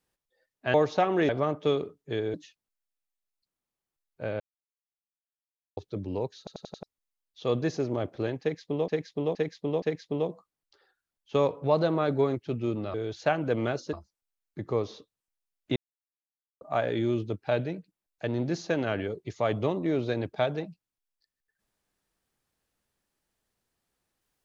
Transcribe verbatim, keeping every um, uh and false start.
And for some reason, I want to uh, uh, of the blocks. So this is my plain text block, text block, text block, text block. So what am I going to do now? Uh, send a message, because if I use the padding, and in this scenario, if I don't use any padding,